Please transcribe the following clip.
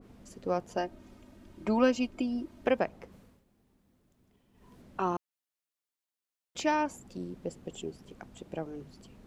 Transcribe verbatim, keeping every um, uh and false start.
situace důležitý prvek. A částí bezpečnosti a připravenosti